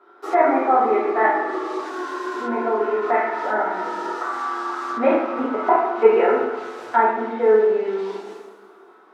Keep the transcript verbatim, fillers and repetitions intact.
Chemical effects, chemical effects, um, make the effect video. I can show you